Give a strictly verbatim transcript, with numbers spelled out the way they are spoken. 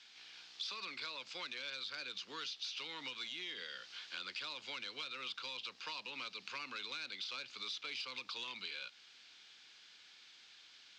Southern California has had its worst storm of the year, and the California weather has caused a problem at the primary landing site for the Space Shuttle Columbia.